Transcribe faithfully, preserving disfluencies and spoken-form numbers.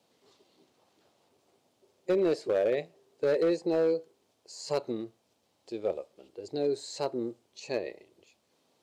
In this way, there is no sudden development, there's no sudden change.